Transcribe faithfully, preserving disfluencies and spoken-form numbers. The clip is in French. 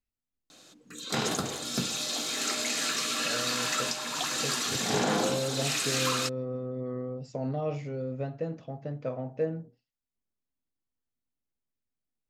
Euh, donc, euh, son âge, euh, vingtaine, trentaine, quarantaine.